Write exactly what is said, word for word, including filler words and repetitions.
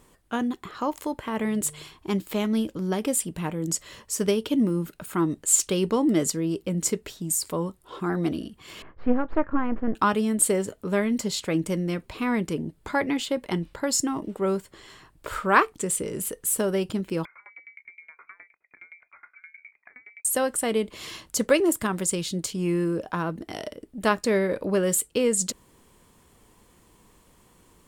unhelpful patterns and family legacy patterns so they can move from stable misery into peaceful harmony. She helps her clients and audiences learn to strengthen their parenting, partnership, and personal growth practices so they can feel so excited to bring this conversation to you. Um, Doctor Willis is